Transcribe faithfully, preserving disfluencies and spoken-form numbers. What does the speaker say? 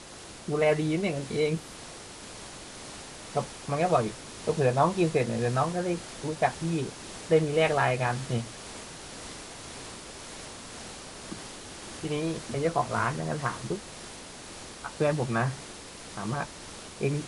ดูแลดีเนี่ยกันเองกับมันก็บอกอีกก็เผื่อน้องกินเสร็จเนี่ยเดี๋ยวน้องก็ได้รู้จักพี่ได้มีแลกไลน์กันนี่ทีนี้ไอ้เจ้าของร้านนั่นก็ถามปุ๊บเพื่อนผมนะถามว่าเอง